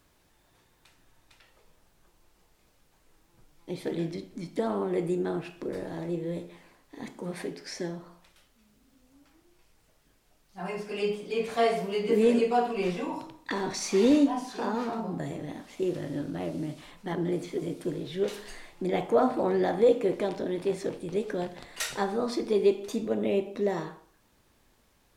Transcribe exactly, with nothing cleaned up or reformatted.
Il fallait du, du temps le dimanche pour arriver à coiffer tout ça. Ah oui, parce que les, les tresses, vous ne les défaisiez oui. pas tous les jours? Ah si, ah, si, ah ben, ben si, ben, ben, ben, ben, me les faisait tous les jours. Mais la coiffe, on ne l'avait que quand on était sorti d'école. Avant, c'était des petits bonnets plats.